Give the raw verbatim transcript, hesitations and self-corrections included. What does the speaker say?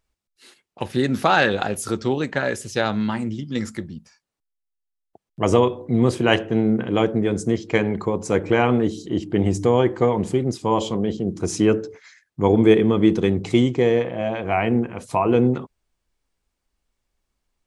Auf jeden Fall. Als Rhetoriker ist es ja mein Lieblingsgebiet. Also ich muss vielleicht den Leuten, die uns nicht kennen, kurz erklären. Ich, ich bin Historiker und Friedensforscher. Mich interessiert, warum wir immer wieder in Kriege äh, reinfallen.